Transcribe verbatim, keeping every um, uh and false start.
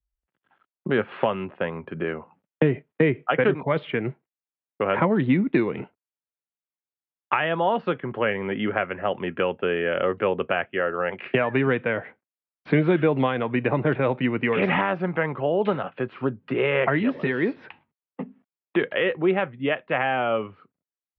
It'll be a fun thing to do. Hey, hey, I better question. Go ahead. How are you doing? I am also complaining that you haven't helped me build a uh, or build a backyard rink. Yeah, I'll be right there. As soon as I build mine, I'll be down there to help you with yours. It hasn't been cold enough. It's ridiculous. Are you serious? Dude, it, we have yet to have